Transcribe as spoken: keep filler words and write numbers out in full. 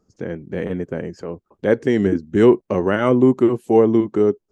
than than anything. So that team is built around Luka, for Luka,